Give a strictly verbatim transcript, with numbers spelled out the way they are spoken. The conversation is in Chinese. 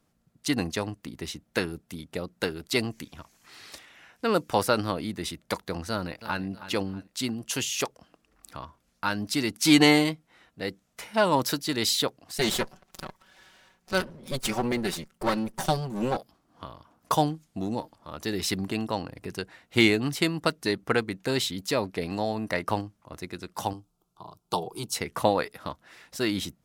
这两种地就是道地叫道经地哈。那么菩萨吼，伊就是注重啥呢？安将真出俗，哈，按这个真呢来跳出这个俗世俗。那伊一方面就是观空无我，啊，空无我啊，这个《心经》讲的叫做行深不济，不离彼时照见我皆空，哦，这叫做空，啊，度一切苦的哈。所以伊是